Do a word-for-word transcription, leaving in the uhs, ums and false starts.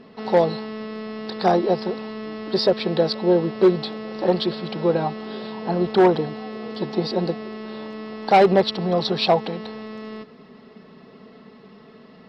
call the guy at the reception desk where we paid the entry fee to go down, and we told him, get this, and the guy next to me also shouted.